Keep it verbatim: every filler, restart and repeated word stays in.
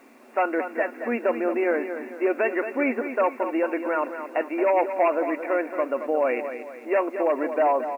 Thunder sets free the Mjolnirs. The Avenger frees himself from the underground, and the All-Father returns from the void. Young Thor rebels.